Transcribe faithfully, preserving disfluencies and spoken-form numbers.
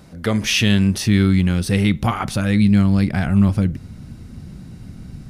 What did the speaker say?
gumption to, you know, say, hey, Pops, I, you know, like, I don't know if I'd